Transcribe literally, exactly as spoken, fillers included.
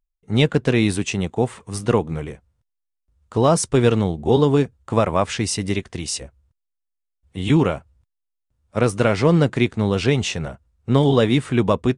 Некоторые из учеников вздрогнули. Класс повернул головы к ворвавшейся директрисе. «Юра!» — раздраженно крикнула женщина, но, уловив любопытный